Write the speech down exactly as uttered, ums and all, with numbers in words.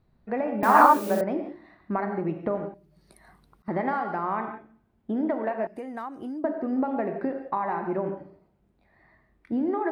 நாம் என்பதனை மறந்துவிட்டோம். அதனால்தான் இந்த உலகத்தில் நாம் இன்ப துன்பங்களுக்கு ஆளாகிறோம். இன்னொரு